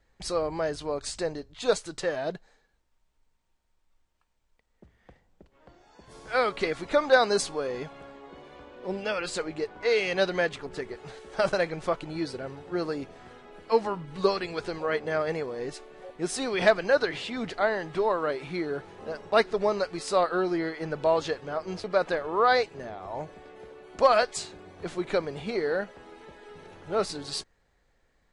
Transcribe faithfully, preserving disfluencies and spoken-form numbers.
so I might as well extend it just a tad. Okay, if we come down this way, we'll notice that we get, hey, another magical ticket. Not that I can fucking use it. I'm really overloading with them right now anyways. You'll see we have another huge iron door right here, uh, like the one that we saw earlier in the Baljet Mountains. About that right now. But, if we come in here, notice there's a